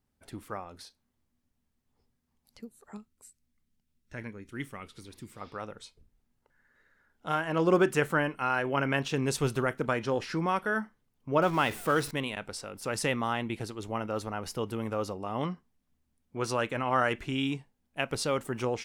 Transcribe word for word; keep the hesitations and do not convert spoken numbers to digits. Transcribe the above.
two frogs. Two frogs. Technically three frogs because there's two frog brothers. Uh, and a little bit different, I want to mention this was directed by Joel Schumacher. One of my first mini episodes, so I say mine because it was one of those when I was still doing those alone, was like an R I P episode for Joel